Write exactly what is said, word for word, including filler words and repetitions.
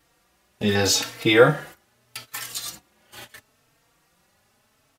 is here.